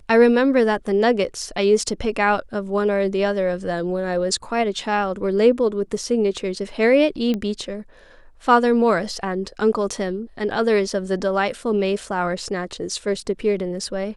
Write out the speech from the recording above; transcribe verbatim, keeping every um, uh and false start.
I remember that the nuggets I used to pick out of one or the other of them when I was quite a child were labeled with the signatures of Harriet E. Beecher, Father Morris, and Uncle Tim, and others of the delightful Mayflower snatches first appeared in this way.